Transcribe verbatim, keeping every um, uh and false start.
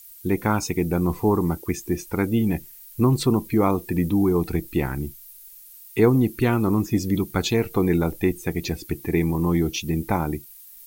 Le case che danno forma a queste stradine non sono più alte di due o tre piani, e ogni piano non si sviluppa certo nell'altezza che ci aspetteremmo noi occidentali,